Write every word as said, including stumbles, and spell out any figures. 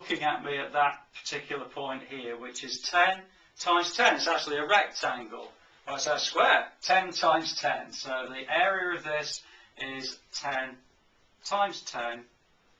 looking at me at that particular point here, which is ten times ten. It's actually a rectangle. Oh, it's a square. ten times ten. So the area of this is ten times ten